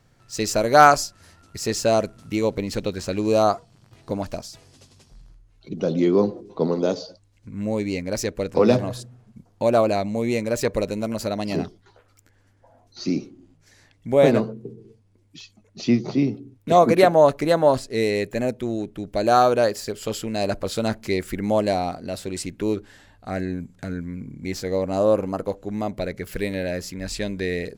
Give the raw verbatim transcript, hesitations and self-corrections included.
César Gas. César, Diego Penizzotto te saluda. ¿Cómo estás? ¿Qué tal, Diego? ¿Cómo andás? Muy bien, gracias por atendernos. Hola, hola, hola. Muy bien, gracias por atendernos a la mañana. Sí. sí. Bueno. bueno. Sí, sí. No, queríamos, queríamos eh, tener tu, tu palabra. Sos una de las personas que firmó la, la solicitud al, al vicegobernador Marcos Kuhlman para que frene la designación de,